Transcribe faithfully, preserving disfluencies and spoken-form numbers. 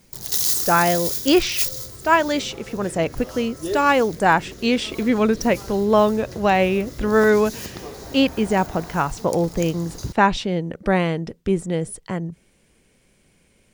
style-ish, stylish if you want to say it quickly, style-ish if you want to take the long way through. It is our podcast for all things fashion, brand, business, and